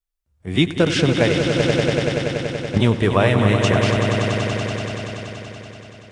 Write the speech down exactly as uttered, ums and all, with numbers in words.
Виктор Шинкаренко. Неупиваемая чаша.